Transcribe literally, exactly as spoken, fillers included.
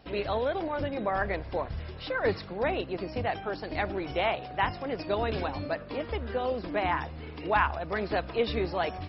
Be a little more than you bargained for. Sure, it's great. You can see that person every day. That's when it's going well. But if it goes bad, wow, it brings up issues like